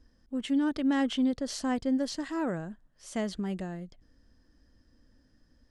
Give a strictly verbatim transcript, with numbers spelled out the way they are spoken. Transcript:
"Would you not imagine it a sight in the Sahara?" says my guide.